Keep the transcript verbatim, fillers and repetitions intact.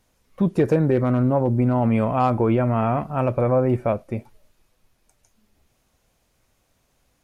Tutti attendevano il nuovo binomio Ago-Yamaha alla prova dei fatti.